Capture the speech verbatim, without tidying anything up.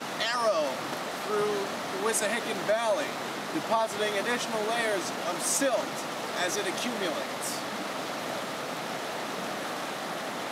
arrow through the Wissahickon Valley, depositing additional layers of silt as it accumulates.